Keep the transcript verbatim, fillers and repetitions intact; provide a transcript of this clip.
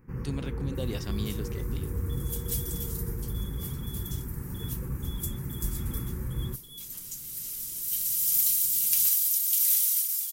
tú me recomendarías a mí de los que has leído?